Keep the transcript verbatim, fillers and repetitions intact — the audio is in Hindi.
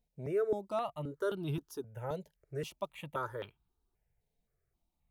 नियमों का अंतर्निहित सिद्धांत निष्पक्षता है।